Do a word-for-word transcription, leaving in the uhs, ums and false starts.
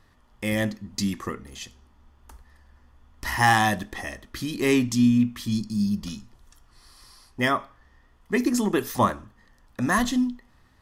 and deprotonation. PADPED, P A D P E D. Now, make things a little bit fun. Imagine